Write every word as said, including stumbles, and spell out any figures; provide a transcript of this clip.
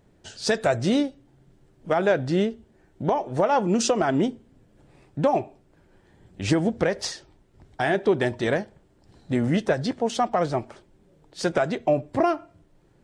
C'est-à-dire, va leur dire, bon, voilà, nous sommes amis, donc, je vous prête à un taux d'intérêt de huit à dix pour cent par exemple. C'est-à-dire, on prend